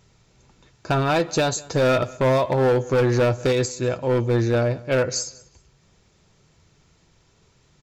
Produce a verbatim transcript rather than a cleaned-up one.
Can I just uh, fall off the face of the earth?